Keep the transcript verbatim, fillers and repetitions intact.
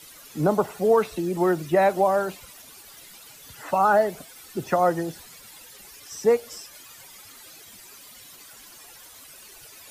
Number four seed were the Jaguars. Five, the Chargers. Six,